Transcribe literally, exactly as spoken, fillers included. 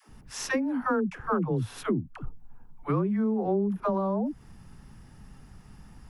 Sing her turtle soup, will you, old fellow?